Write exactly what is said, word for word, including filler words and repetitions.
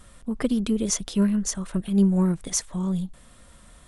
What could he do to secure himself from any more of this folly?